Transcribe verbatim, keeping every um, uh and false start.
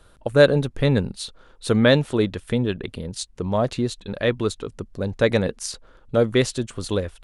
of that independence so manfully defended against the mightiest and ablest of the Plantagenets, no vestige was left.